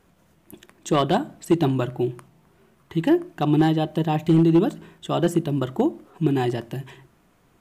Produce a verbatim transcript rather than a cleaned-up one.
चौदह सितंबर को। ठीक है, कब मनाया जाता है राष्ट्रीय हिंदी दिवस? चौदह सितंबर को मनाया जाता है।